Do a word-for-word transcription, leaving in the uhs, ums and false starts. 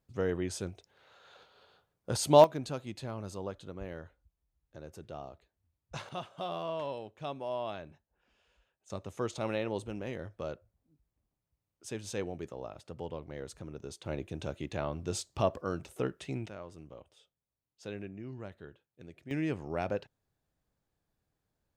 very recent. A small Kentucky town has elected a mayor, and it's a dog. Oh, come on. It's not the first time an animal has been mayor, but safe to say it won't be the last. A bulldog mayor is coming to this tiny Kentucky town. This pup earned thirteen thousand votes, setting a new record in the community of Rabbit